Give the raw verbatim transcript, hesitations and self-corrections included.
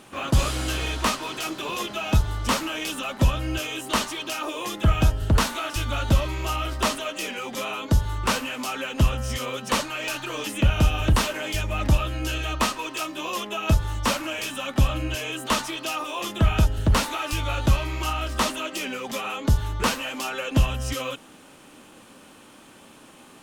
Погонные по путям туда, черные законные с ночи до утра. Расскажи дома, что за делюга. Принимали ночью черные друзья. Серые вагонные по путям туда, черные законные с ночи до утра. Расскажи дома, что за делюга. Принимали ночью.